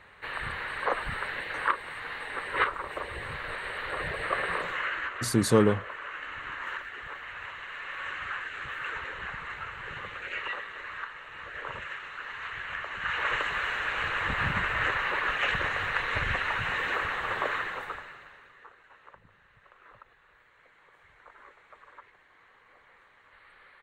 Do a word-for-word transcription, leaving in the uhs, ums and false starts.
Estoy solo.